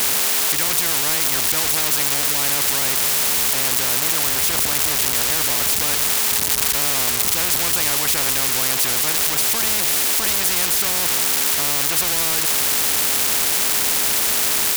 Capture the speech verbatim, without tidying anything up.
If you don't do it right, your belt housing won't line up right, and uh, neither will your shift link cage and your airbox. But um, that is one thing I wish I had known going into it. But it was pretty, pretty easy install. Um, just a rod.